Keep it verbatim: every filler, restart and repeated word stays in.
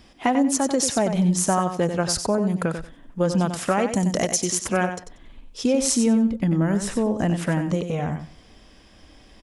Having satisfied himself that Raskolnikov was not frightened at his threat, he assumed a mirthful and friendly air.